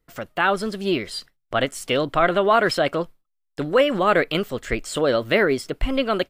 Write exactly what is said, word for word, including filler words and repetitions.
for thousands of years, but it's still part of the water cycle. The way water infiltrates soil varies depending on the